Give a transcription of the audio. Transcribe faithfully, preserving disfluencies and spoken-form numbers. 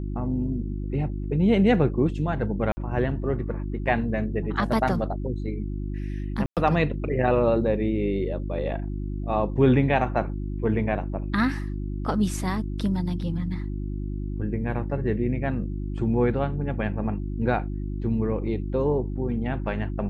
Um, ya ininya ininya bagus, cuma ada beberapa hal yang perlu diperhatikan dan jadi Apa catatan tuh? buat aku sih. Yang Apa tuh? pertama itu perihal dari apa ya, uh, building karakter, building karakter, Ah, kok bisa? Gimana gimana? building karakter. Jadi ini kan Jumbo itu kan punya banyak teman. Enggak, Jumbo itu punya banyak teman.